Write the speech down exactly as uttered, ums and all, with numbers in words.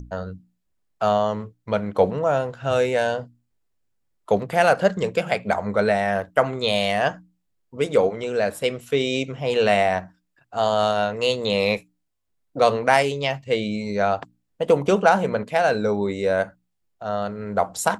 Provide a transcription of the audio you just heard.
Ờ, ờ, mình cũng ờ, hơi ờ, cũng khá là thích những cái hoạt động gọi là trong nhà á. Ví dụ như là xem phim hay là ờ, nghe nhạc. Gần đây nha thì ờ, nói chung trước đó thì mình khá là lười ờ, ờ, đọc sách